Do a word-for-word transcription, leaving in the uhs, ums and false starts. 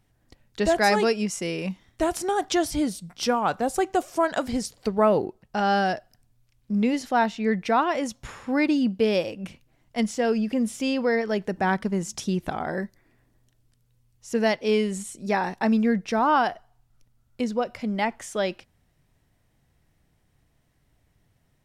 Describe like, what you see. That's not just his jaw. That's like the front of his throat. Uh, newsflash, your jaw is pretty big. And so you can see where like the back of his teeth are. So that is, yeah. I mean, your jaw is what connects like